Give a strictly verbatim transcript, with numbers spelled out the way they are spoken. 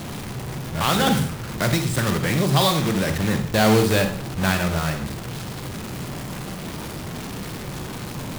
Ronda? I think he signed with the Bengals. How long ago did that come in? That was at nine oh nine.